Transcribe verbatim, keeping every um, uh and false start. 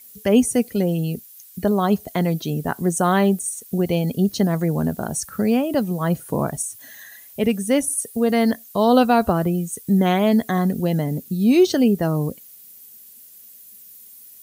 basically the life energy that resides within each and every one of us, creative life force. It exists within all of our bodies, men and women. Usually, though,